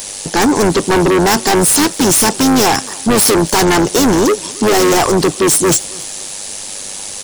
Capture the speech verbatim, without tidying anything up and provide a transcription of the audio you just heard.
Kan untuk memberi makan sapi-sapinya. Musim tanam ini biaya untuk bisnis